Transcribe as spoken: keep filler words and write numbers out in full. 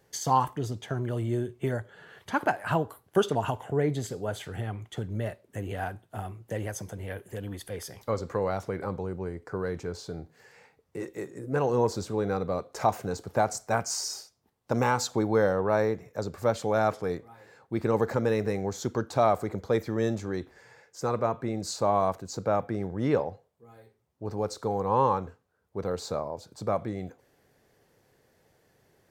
soft is the term you'll hear. Talk about how, first of all, how courageous it was for him to admit that he had um, that he had something he had, that he was facing. Oh, as a pro athlete, unbelievably courageous, and it, it, mental illness is really not about toughness, but that's that's the mask we wear, right? As a professional athlete, right. We can overcome anything. We're super tough. We can play through injury. It's not about being soft. It's about being real, right, with what's going on with ourselves. It's about being